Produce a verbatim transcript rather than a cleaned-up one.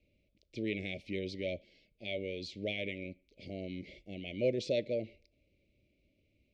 three and a half years ago. I was riding home on my motorcycle.